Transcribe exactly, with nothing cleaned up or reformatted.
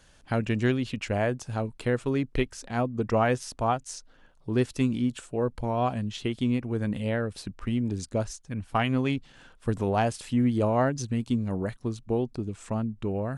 How gingerly she treads, how carefully picks out the driest spots, lifting each forepaw and shaking it with an air of supreme disgust, and finally, for the last few yards, making a reckless bolt to the front door.